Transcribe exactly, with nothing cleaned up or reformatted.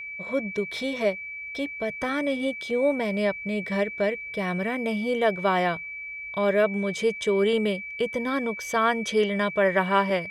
बहुत दुखी है कि पता नहीं क्यों मैंने अपने घर पर कैमरा नहीं लगवाया और अब मुझे चोरी में इतना नुकसान झेलना पड़ रहा है।